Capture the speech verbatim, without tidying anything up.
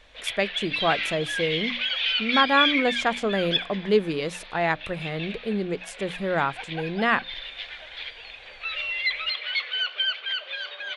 expect you quite so soon. Madame la Chatelaine oblivious, I apprehend, in the midst of her afternoon nap.